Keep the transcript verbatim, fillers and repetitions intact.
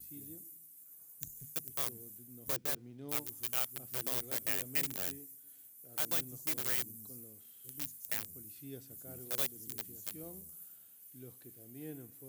Esto nos determinó a salir rápidamente, a reunirnos con, con, los, con los policías a cargo de la investigación, los que también en forma